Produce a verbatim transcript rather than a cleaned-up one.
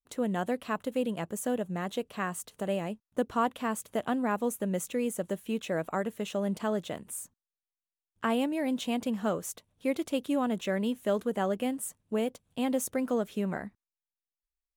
to another captivating episode of Magic Cast dot A I, the podcast that unravels the mysteries of the future of artificial intelligence. I am your enchanting host, here to take you on a journey filled with elegance, wit, and a sprinkle of humor.